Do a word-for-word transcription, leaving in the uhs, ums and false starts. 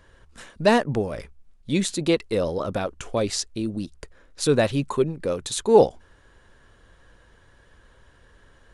That boy used to get ill about twice a week so that he couldn't go to school.